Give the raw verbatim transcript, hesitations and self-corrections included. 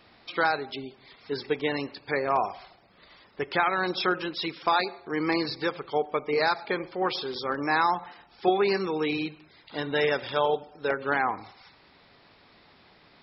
strategy is beginning to pay off. The counterinsurgency fight remains difficult, but the Afghan forces are now fully in the lead and they have held their ground.